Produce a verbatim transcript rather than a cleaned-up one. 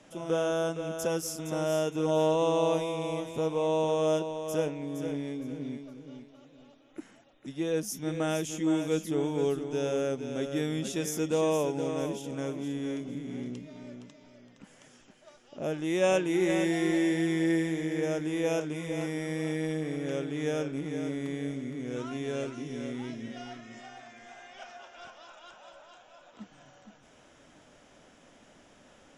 بأن تسمع دعایی فبعدتنی. دیگه اسم معشوق تو بردم، مگه میشه صدامو نشنوی؟ علی علی علی علی علی علی علی علی.